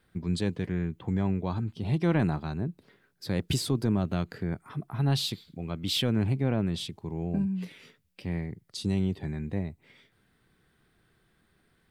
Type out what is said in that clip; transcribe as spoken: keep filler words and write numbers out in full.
문제들을 도명과 함께 해결해 나가는, 그래서 에피소드마다 그 하나씩 뭔가 미션을 해결하는 식으로 음. 이렇게 진행이 되는데